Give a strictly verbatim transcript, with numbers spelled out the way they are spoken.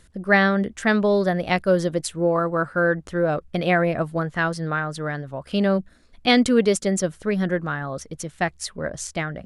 The ground trembled, and the echoes of its roar were heard throughout an area of one thousand miles around the volcano, and to a distance of three hundred miles, its effects were astounding.